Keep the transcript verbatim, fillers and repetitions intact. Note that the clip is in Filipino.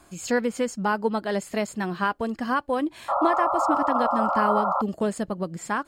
services bago mag alas tres ng hapon kahapon matapos makatanggap ng tawag tungkol sa pagbagsak